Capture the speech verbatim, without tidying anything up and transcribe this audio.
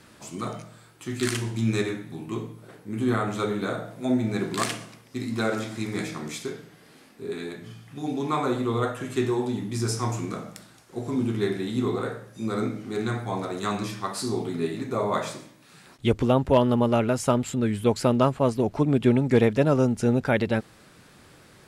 Türkiye'de bu binleri buldu. Müdür yardımcılarıyla on binleri bulan bir idareci kıyımı yaşanmıştı. Bunlarla ilgili olarak Türkiye'de olduğu gibi biz de Samsun'da okul müdürleriyle ilgili olarak bunların verilen puanların yanlış, haksız olduğu ile ilgili dava açtık. Yapılan puanlamalarla Samsun'da yüz doksandan fazla okul müdürünün görevden alındığını kaydeden